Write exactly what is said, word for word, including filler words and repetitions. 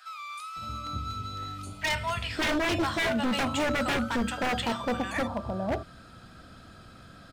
প্ৰেমৰ দিশত বিবাহৰ বাবে যোগ্য পাত্ৰ পাত্ৰসকলৰ